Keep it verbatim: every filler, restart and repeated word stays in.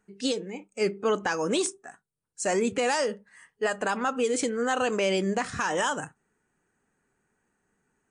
tiene el protagonista. O sea, literal, la trama viene siendo una reverenda jalada.